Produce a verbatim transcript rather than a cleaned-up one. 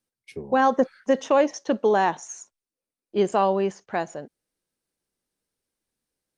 Sure. Well, the, the choice to bless is always present.